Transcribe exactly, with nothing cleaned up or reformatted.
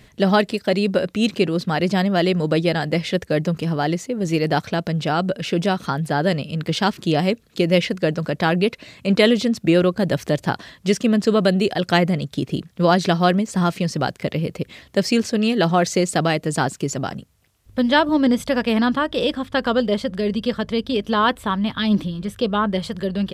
लाहौर के करीब पीर के रोज़ मारे जाने वाले मुबैना दहशत गर्दों के हवाले से वज़ीर दाखिला पंजाब शुजा खानज़ादा ने इंकशाफ किया है कि दहशत गर्दों का टारगेट इंटेलिजेंस ब्यूरो का दफ्तर था, जिसकी मनसूबाबंदी अलकायदा ने की थी। वो आज लाहौर में सहाफ़ियों से बात कर रहे थे। तफसील सुनिए लाहौर से सबा एतजाज़ की ज़बानी। पंजाब होम मिनिस्टर का कहना था कि एक हफ्ता कबल दहशत गर्दी के खतरे की इतलात सामने आई थीं, जिसके बाद दहशत गर्दों की